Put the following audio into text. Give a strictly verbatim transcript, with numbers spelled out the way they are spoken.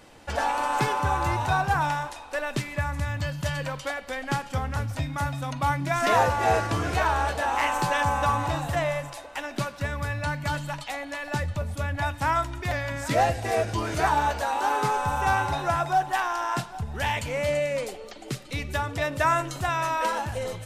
Te la tiran en el serio, Pepe, Nacho, Nancy, Manson, Banga. Siete pulgadas. Este es donde estés, en el coche o en la casa, en el iPod suena también. Siete pulgadas. Reggae y también danza.